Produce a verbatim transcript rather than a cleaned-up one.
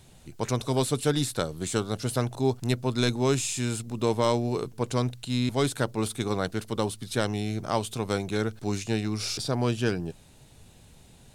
Początkowo socjalista. Wysiadł na przystanku Niepodległość, zbudował początki Wojska Polskiego, najpierw pod auspicjami Austro-Węgier, później już samodzielnie.